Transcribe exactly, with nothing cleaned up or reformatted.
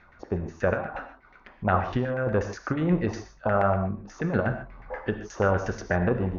It's been set up. Now here the screen is um, similar. It's uh, suspended in